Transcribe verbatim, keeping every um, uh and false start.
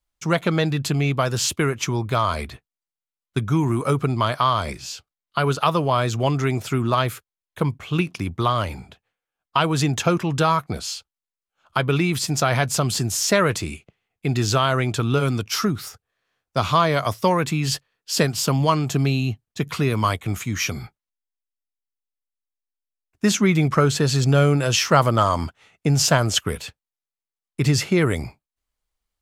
recommended to me by the spiritual guide. The guru opened my eyes. I was otherwise wandering through life completely blind. I was in total darkness. I believed since I had some sincerity in desiring to learn the truth, the higher authorities sent someone to me to clear my confusion. This reading process is known as Shravanam in Sanskrit. It is hearing.